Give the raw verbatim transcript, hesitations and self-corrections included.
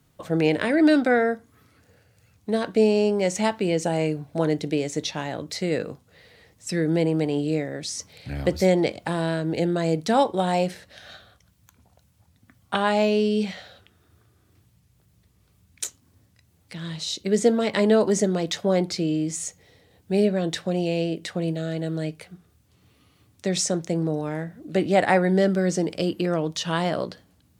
for me. And I remember not being as happy as I wanted to be as a child, too, through many, many years. Yeah, but then um, in my adult life, I... Gosh, it was in my, I know it was in my twenties, maybe around twenty-eight, twenty-nine. I'm like, there's something more. But yet I remember as an eight-year-old child